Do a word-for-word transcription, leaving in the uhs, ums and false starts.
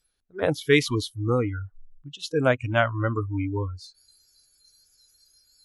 The man's face was familiar. We just did I could not remember who he was.